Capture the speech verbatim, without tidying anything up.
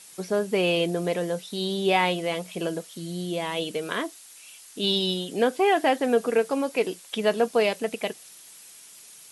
cursos de numerología y de angelología y demás. Y no sé, o sea, se me ocurrió como que quizás lo podía platicar